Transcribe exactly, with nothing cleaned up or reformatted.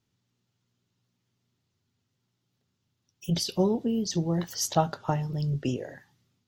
It's always worth stockpiling beer.